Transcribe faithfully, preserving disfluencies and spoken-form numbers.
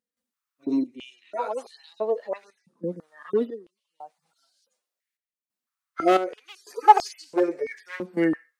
Will be I was, I was, I was, I was uh, it's really good.